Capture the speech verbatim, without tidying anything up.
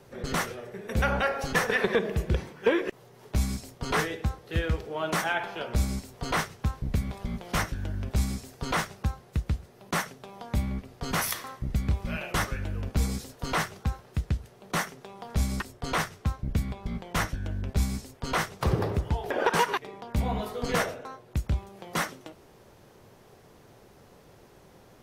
Three, two, one, action.